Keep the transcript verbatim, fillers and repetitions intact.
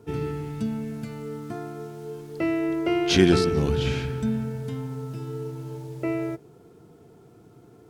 через ночь.